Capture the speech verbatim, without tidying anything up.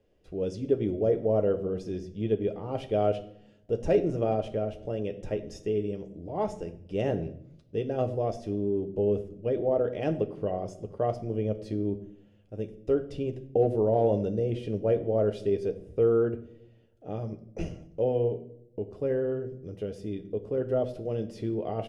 was U W Whitewater versus U W Oshkosh. The Titans of Oshkosh, playing at Titan Stadium, lost again. They now have lost to both Whitewater and La Crosse. La Crosse moving up to, I think, thirteenth overall in the nation. Whitewater stays at third. Um, oh, Eau Claire, I'm trying to see. Eau Claire drops to one and two. Oshkosh